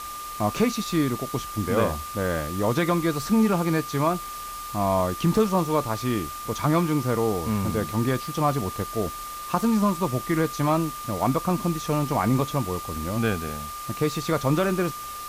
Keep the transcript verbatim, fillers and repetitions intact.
어, 케이씨씨를 꼽고 싶은데요. 네. 네, 어제 경기에서 승리를 하긴 했지만 어, 김태수 선수가 다시 또 장염 증세로 음. 현재 경기에 출전하지 못했고 하승진 선수도 복귀를 했지만 완벽한 컨디션은 좀 아닌 것처럼 보였거든요. 네네. 케이씨씨가 전자랜드를